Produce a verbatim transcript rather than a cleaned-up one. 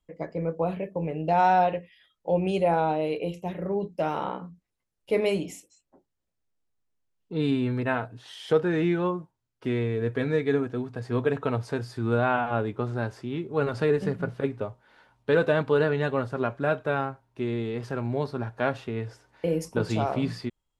que me puedas recomendar? O mira, eh, esta ruta, ¿qué me dices? Y mira, yo te digo que depende de qué es lo que te gusta. Si vos querés conocer ciudad y cosas así, Buenos Aires es Ujú. perfecto. Pero también podrás venir a conocer La Plata, que es hermoso, las calles, He los escuchado. edificios.